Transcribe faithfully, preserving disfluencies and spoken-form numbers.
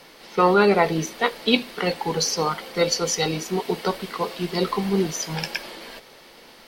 Fue un agrarista y precursor del socialismo utópico y del comunismo.